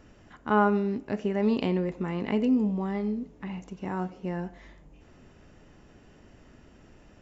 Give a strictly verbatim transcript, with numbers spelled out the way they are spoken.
um okay, let me end with mine. I think one I have to get out of here